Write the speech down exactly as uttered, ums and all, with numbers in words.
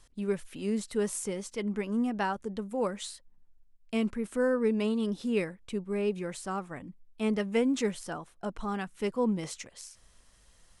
You refuse to assist in bringing about the divorce, and prefer remaining here to brave your sovereign and avenge yourself upon a fickle mistress.